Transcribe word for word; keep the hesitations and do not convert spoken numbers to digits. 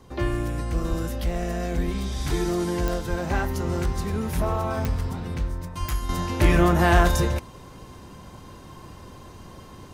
We both carry. You don't ever have to look too far. You don't have to